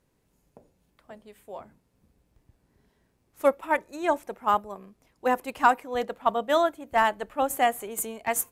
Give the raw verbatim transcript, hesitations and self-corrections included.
twenty-four. For part E of the problem, we have to calculate the probability that the process is in S